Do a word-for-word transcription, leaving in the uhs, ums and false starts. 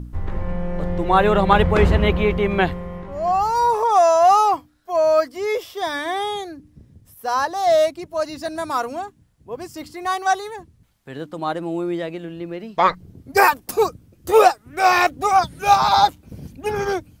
और तुम्हारी और हमारी पोजीशन एक ही टीम में। ओहो, पोजीशन? साले एक ही पोजीशन में मारूंगा, वो भी सिक्सटी नाइन वाली में। फिर तो तुम्हारे मुंह में भी जाएगी लुल्ली मेरी।